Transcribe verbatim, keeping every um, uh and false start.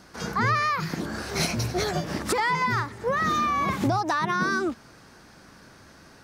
아! 재아야! 너 나랑